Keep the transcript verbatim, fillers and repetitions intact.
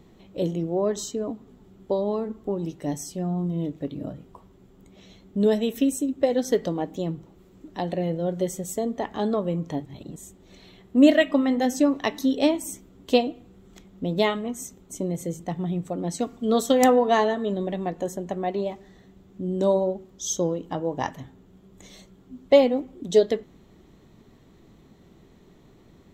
el divorcio por publicación en el periódico. No es difícil, pero se toma tiempo, alrededor de sesenta a noventa días. Mi recomendación aquí es que me llames si necesitas más información. No soy abogada, mi nombre es Marta Santamaría, no soy abogada, pero yo te